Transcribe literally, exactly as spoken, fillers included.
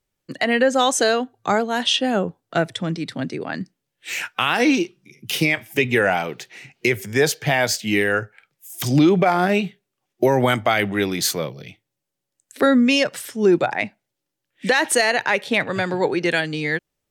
And it is also our last show of twenty twenty-one. I can't figure out if this past year flew by or went by really slowly. For me, it flew by. That said, I can't remember what we did on New Year's.